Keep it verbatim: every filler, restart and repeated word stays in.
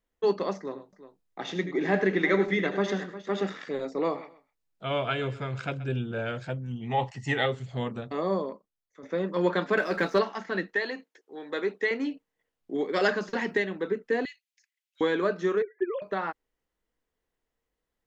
نقطه اصلا، عشان الج- الهاتريك اللي جابه فينا فشخ فشخ صلاح. اه ايوه فاهم، خد ال... خد النقط كتير قوي في الحوار ده. اه ففاهم، هو كان فرق، كان صلاح اصلا الثالث ومبابي الثاني و... لا كان صلاح الثاني ومبابي الثالث، والواد جوريس اللي هو بتاع